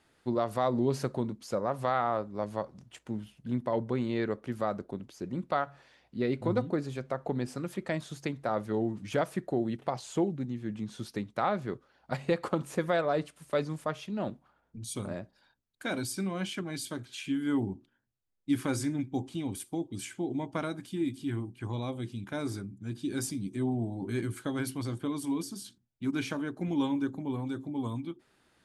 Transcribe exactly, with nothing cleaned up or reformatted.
Tipo, lavar a louça quando precisa lavar, lavar, tipo, limpar o banheiro, a privada quando precisa limpar. E aí, quando a Uhum. coisa já tá começando a ficar insustentável, ou já ficou e passou do nível de insustentável, aí é quando você vai lá e, tipo, faz um faxinão, Só. né? Cara, você não acha mais factível ir fazendo um pouquinho aos poucos? Tipo, uma parada que, que, que rolava aqui em casa é que, assim, eu, eu ficava responsável pelas louças e eu deixava ir acumulando, e acumulando, e acumulando.